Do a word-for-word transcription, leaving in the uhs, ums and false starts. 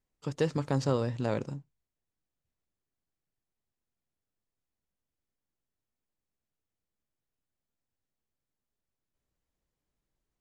Que estés más cansado es, la verdad.